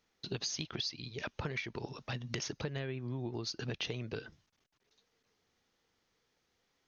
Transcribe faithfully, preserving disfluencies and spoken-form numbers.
of secrecy are punishable by the disciplinary rules of a chamber.